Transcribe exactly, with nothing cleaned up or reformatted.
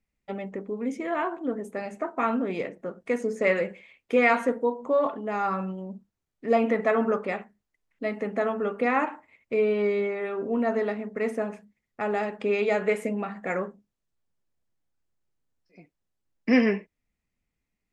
publicidad, los están estafando y esto. ¿Qué sucede? Que hace poco la, la intentaron bloquear. La intentaron bloquear eh, una de las empresas a la que ella desenmascaró. Sí.